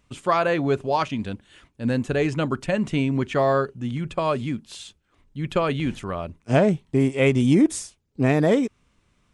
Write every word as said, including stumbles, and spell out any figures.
Friday with Washington. And then today's number ten team, which are the Utah Utes. Utah Utes, Rod. Hey, the, hey, the Utes, man, they